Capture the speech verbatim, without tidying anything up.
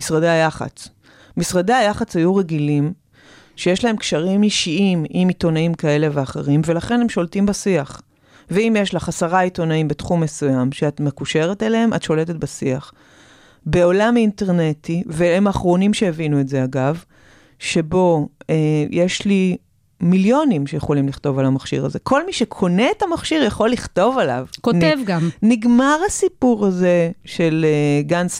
משרדי היח"צ. משרדי היח"צ היו רגילים שיש להם קשרים אישיים עם עיתונאים כאלה ואחרים, ולכן הם שולטים בשיח. ואם יש לך עשרה עיתונאים בתחום מסוים שאת מקושרת אליהם, את שולטת בשיח. בעולם אינטרנטי, והם האחרונים שהבינו את זה אגב, שבו אה, יש לי מיליונים שיכולים לכתוב על המכשיר הזה. כל מי שקונה את המכשיר יכול לכתוב עליו. כותב נ... גם. נגמר הסיפור הזה של uh, גן